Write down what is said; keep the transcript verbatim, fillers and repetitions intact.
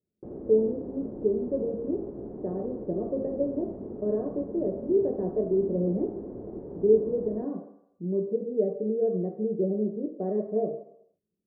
सोनी की फिल्म को देखिए, सारी चमक उतर गई है और आप इसे असली बताकर बेच रहे हैं। देखिए जनाब, मुझे भी असली और नकली गहने की परख है।